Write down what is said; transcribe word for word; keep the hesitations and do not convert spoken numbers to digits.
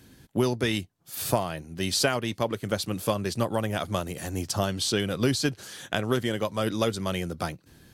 We'll be fine. The Saudi Public Investment Fund is not running out of money anytime soon at Lucid, and Rivian have got mo- loads of money in the bank.